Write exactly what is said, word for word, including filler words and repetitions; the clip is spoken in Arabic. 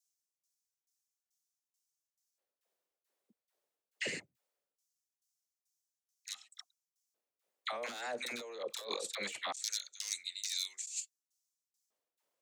اه معاها اتنين دوري ابطال اصلا، مش مع فرق دوري انجليزي دول.